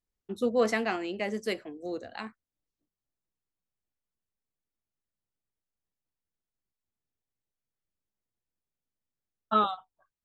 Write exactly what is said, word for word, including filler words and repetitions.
住过香港人应该是最恐怖的啦。嗯，